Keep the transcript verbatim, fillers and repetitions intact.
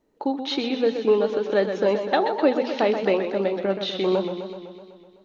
cultiva assim nossas tradições. É uma coisa que faz bem também para a autoestima.